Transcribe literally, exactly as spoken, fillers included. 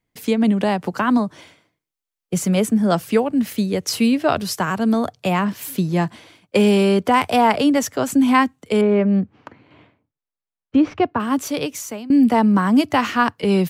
fire minutter af programmet. sms'en hedder fjorten fireogtyve, og du starter med R fire. Øh, der er en, der skriver sådan her... Øh, De skal bare til eksamen. Der er mange, der har øh,